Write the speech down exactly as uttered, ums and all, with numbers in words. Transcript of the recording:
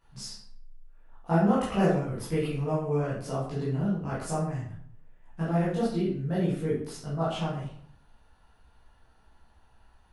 I'm not clever at speaking long words after dinner, like some men, and I have just eaten many fruits and much honey.